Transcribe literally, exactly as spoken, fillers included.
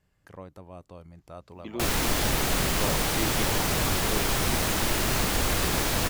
integroitavaa toimintaa tulemaan.